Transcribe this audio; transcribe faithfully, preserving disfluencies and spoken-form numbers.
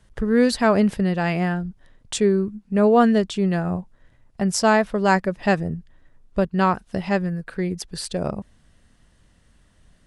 Peruse how infinite I am, true, no one that you know, and sigh for lack of heaven, but not the heaven the creeds bestow.